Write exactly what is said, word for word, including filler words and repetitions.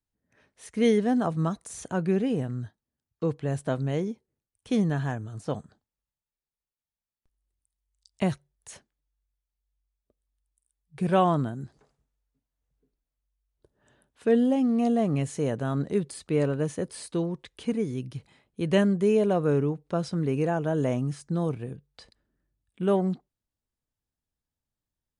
Skriven av Mats Agurén. Uppläst av mig, Kina Hermansson. ett. Granen. För länge, länge sedan utspelades ett stort krig i den del av Europa som ligger allra längst norrut. Långt